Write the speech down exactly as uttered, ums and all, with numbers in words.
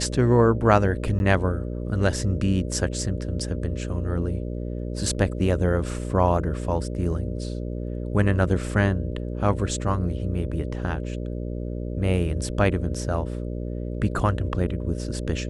sister or brother can never, unless indeed such symptoms have been shown early, suspect the other of fraud or false dealings, when another friend, however strongly he may be attached, may, in spite of himself, be contemplated with suspicion.